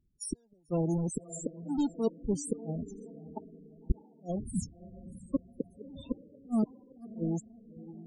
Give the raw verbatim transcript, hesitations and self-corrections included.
survey voting was seventy-four percent of